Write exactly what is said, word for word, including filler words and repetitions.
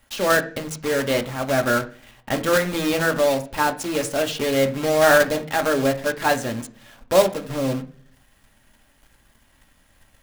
short and spirited, however, and during the intervals, Patsy associated more than ever with her cousins, both of whom